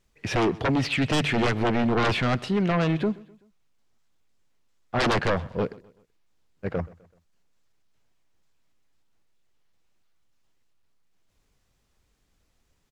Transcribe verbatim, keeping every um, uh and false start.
Et ça, promiscuité, tu veux dire que vous avez une relation intime? Non, rien du tout? Ah, d'accord. Ouais. D'accord.